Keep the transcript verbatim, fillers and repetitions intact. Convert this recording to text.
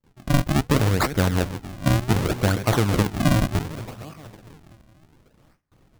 perheestään ja asumisen